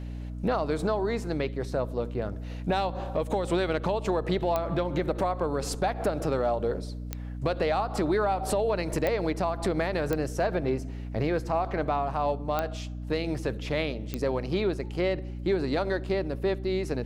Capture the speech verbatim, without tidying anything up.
No, there's no reason to make yourself look young. Now, of course, we live in a culture where people don't give the proper respect unto their elders, but they ought to. We were out soul winning today, and we talked to a man who was in his seventies, and he was talking about how much things have changed. He said when he was a kid, he was a younger kid in the fifties, and